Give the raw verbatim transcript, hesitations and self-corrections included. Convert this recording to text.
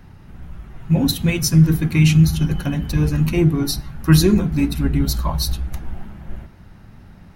Most made simplifications to the connectors and cables, presumably to reduce cost.